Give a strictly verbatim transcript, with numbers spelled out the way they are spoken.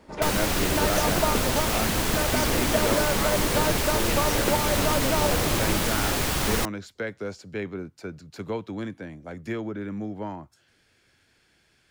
They don't expect us to be able to, to, to go through anything, like deal with it and move on.